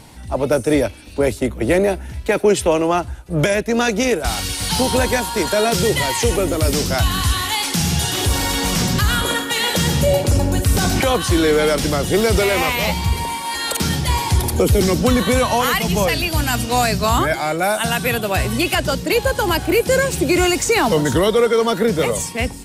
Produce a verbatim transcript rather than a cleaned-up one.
από τα τρία που έχει η οικογένεια και ακούει στο όνομα Μπέτη Μαγκύρα. Κούκλα και αυτή, ταλαντούχα, σούπερ ταλαντούχα. Πιο ψηλή βέβαια από τη Μαρφίλη, δεν το λέμε αυτό. Το Στερνοπούλι πήρε όλο το πόδι. Άρχισα λίγο να βγω εγώ, ναι, αλλά... αλλά πήρε το πόδι. Βγήκα το τρίτο, το μακρύτερο στην κυριολεξία όμως. Το μικρότερο και το μακρύτερο. Έτσι, έτσι.